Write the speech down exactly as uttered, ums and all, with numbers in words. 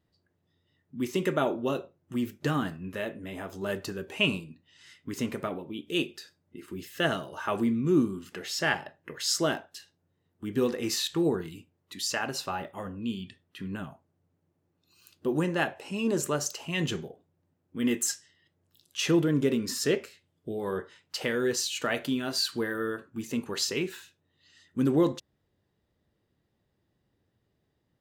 We think about what we've done that may have led to the pain. We think about what we ate, if we fell, how we moved or sat or slept. We build a story to satisfy our need to know. But when that pain is less tangible, when it's children getting sick or terrorists striking us where we think we're safe, when the world